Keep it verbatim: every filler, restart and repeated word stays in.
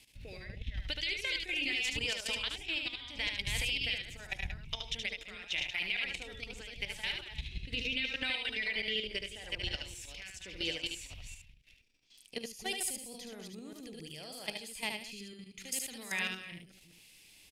But these are pretty nice wheels, so I'm going to hang on to them and save them for an alternate project. I never throw things like this out because you never know when you're going to need a good set of wheels, caster wheels. It was quite simple to remove the wheels. I just had to twist them around and